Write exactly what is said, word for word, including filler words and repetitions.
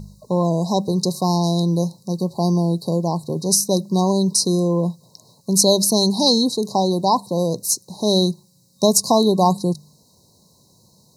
or helping to find like a primary care doctor. Just like knowing to, instead of saying, hey, you should call your doctor, it's, hey, let's call your doctor.